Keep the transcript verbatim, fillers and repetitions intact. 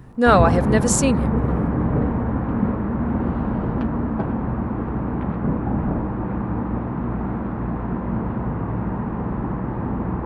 No, I have never seen him.